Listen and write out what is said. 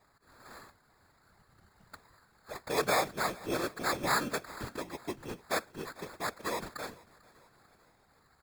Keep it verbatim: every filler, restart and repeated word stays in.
Когда я перед на Яндексе, чтобы купить подписку с смотрешкой.